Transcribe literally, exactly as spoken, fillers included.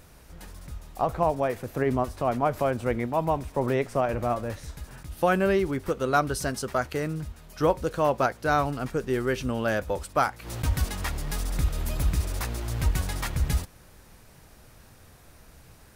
I can't wait for three months time. My phone's ringing. My mum's probably excited about this. Finally, we put the lambda sensor back in, drop the car back down and put the original layer box back.